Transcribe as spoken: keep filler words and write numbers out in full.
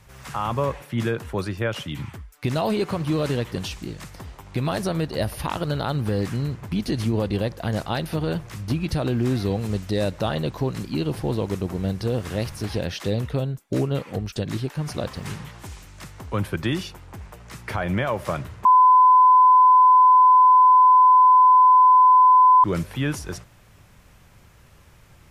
aber viele vor sich herschieben. Genau hier kommt Juradirekt ins Spiel. Gemeinsam mit erfahrenen Anwälten bietet Juradirekt eine einfache, digitale Lösung, mit der deine Kunden ihre Vorsorgedokumente rechtssicher erstellen können, ohne umständliche Kanzleitermine. Und für dich kein Mehraufwand. Du empfiehlst es